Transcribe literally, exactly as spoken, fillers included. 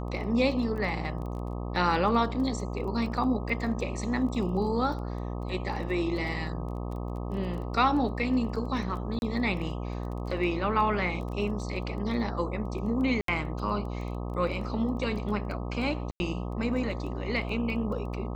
cảm giác như là à, lâu lâu chúng ta sẽ kiểu hay có một cái tâm trạng sáng nắng chiều mưa á. Thì tại vì là um, có một cái nghiên cứu khoa học nó như thế này nè. Tại vì lâu lâu là em sẽ cảm thấy là ừ em chỉ muốn đi làm thôi, rồi em không muốn chơi những hoạt động khác, thì maybe là chị nghĩ là em đang bị kiểu